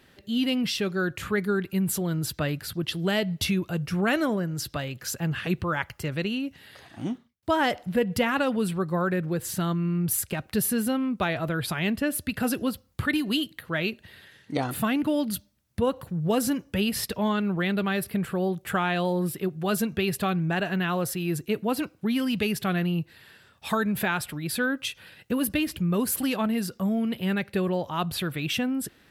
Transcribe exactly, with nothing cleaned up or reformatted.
Eating sugar triggered insulin spikes, which led to adrenaline spikes and hyperactivity. Okay. But the data was regarded with some skepticism by other scientists because it was pretty weak, right? Yeah. Feingold's book wasn't based on randomized controlled trials. It wasn't based on meta-analyses. It wasn't really based on any hard and fast research. It was based mostly on his own anecdotal observations.